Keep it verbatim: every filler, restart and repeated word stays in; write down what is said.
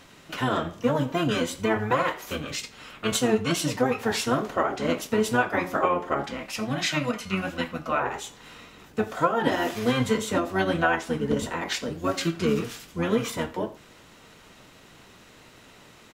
come. The only thing is they're matte finished. And so this is great for some projects, but it's not great for all projects. So I want to show you what to do with liquid glass. The product lends itself really nicely to this actually. What you do, really simple.